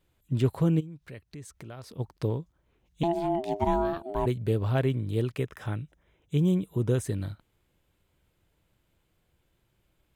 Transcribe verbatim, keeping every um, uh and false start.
ᱡᱚᱠᱷᱚᱱ ᱤᱧ practice class ᱚᱠᱛᱚ ᱤᱧ ᱤᱧ ᱜᱤᱫᱽᱨᱟᱹᱣᱟᱜ ᱵᱟᱹᱲᱤᱡ ᱵᱮᱣᱦᱟᱨᱤᱧ ᱧᱮᱞ ᱠᱮᱫ ᱠᱷᱟᱱ ᱤᱧᱤᱧ ᱩᱫᱟᱹᱥ ᱮᱱᱟ ᱾